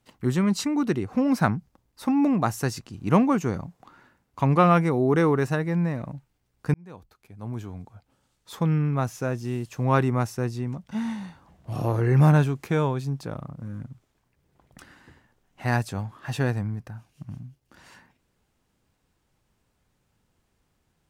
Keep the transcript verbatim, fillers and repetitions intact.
요즘은 친구들이 홍삼, 손목 마사지기 이런 걸 줘요. 건강하게 오래오래 살겠네요. 근데 어떡해, 너무 좋은 걸. 손 마사지, 종아리 마사지 막 어, 얼마나 좋게요 진짜. 네. 해야죠. 하셔야 됩니다. 음.